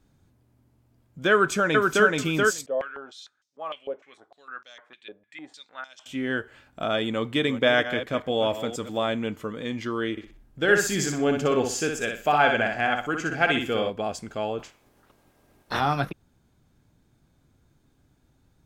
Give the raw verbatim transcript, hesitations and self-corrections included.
They're returning, They're returning thirteen, thirteen starters, one of which was a quarterback that did decent last year. Uh, you know, getting back a couple offensive linemen from injury. Their season win total sits at five and a half. Richard, how do you feel about Boston College? Um, I think